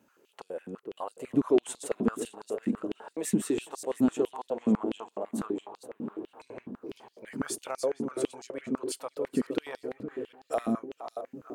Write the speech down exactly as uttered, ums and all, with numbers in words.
To je, ale tých duchov som sa viac nezavykol. Myslím si, že to poznačil potom môj manžel na celý život. Nechme stranou, co může být podstatou těchto jevů. A, a